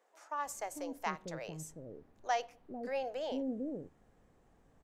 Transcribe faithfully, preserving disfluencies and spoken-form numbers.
processing factories, like green bean.